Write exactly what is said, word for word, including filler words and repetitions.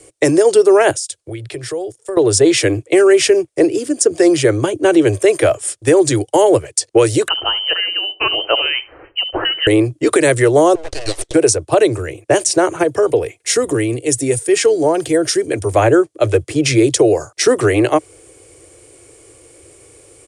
and they'll do the rest. Weed control, fertilization, aeration, and even some things you might not even think of. They'll do all of it. Well, you Green, you can have your lawn good as a putting green. That's not hyperbole. TruGreen is the official lawn care treatment provider of the P G A Tour. TruGreen